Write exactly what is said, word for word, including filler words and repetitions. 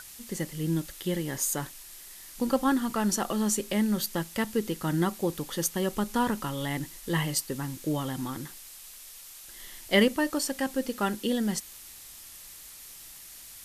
Kulttiset linnut -kirjassa, kuinka vanha kansa osasi ennustaa käpytikan nakutuksesta jopa tarkalleen lähestyvän kuoleman. Eri paikoissa käpytikan ilmestyy